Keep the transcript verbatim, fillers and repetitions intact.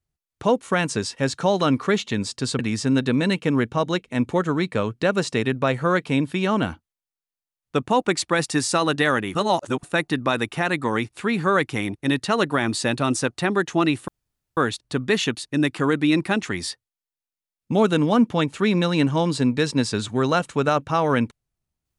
Pope Francis has called on Christians to support in the Dominican Republic and Puerto Rico devastated by Hurricane Fiona. The Pope expressed his solidarity with those affected by the Category three hurricane in a telegram sent on September twenty-first to bishops in the Caribbean countries. More than one point three million homes and businesses were left without power in